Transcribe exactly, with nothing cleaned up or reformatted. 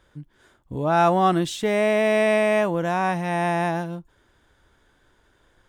Oh, I wanna share what I have.